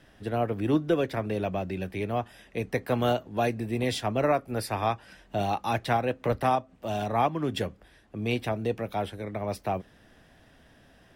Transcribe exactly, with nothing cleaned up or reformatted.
යෝජනාවට විරුද්ධව ඡන්දය ලබා දීලා තියෙනවා. ඒත් එක්කම වෛද්‍ය දිනේෂ් අමරරත්න සහ ආචාර්ය ප්‍රතාප් රාමනුජම් මේ ඡන්දය ප්‍රකාශ කරන අවස්ථාව